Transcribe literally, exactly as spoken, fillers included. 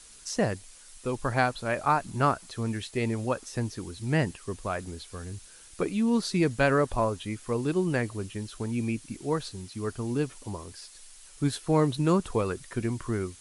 said, though perhaps I ought not to understand in what sense it was meant," replied Miss Vernon. "But you will see a better apology for a little negligence when you meet the Orsons you are to live amongst, whose forms no toilet could improve.